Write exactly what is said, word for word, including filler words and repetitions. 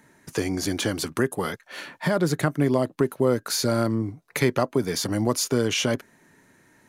things in terms of Brickwork. How does a company like Brickworks um, keep up with this? I mean, what's the shape